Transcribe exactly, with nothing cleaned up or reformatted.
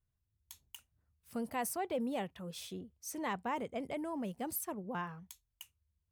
Funkaso da miyar taushe suna ba da ɗanɗano mai gamsarwa.